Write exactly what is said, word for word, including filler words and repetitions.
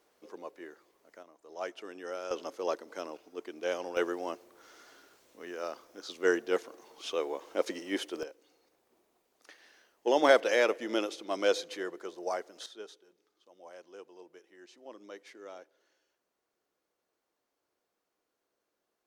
from up here. I kind of, the lights are in your eyes, and I feel like I'm kind of looking down on everyone. We, uh, this is very different, so uh, I have to get used to that. Well, I'm going to have to add a few minutes to my message here because the wife insisted, so I'm going to ad lib a little bit here. She wanted to make sure I